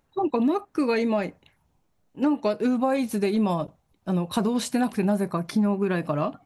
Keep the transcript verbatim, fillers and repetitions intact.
なんか Mac が今、なんか UberEats で今、あの、稼働してなくて、なぜか昨日ぐらいから。